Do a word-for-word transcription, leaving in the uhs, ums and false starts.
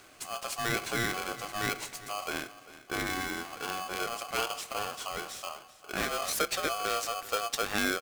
Even such a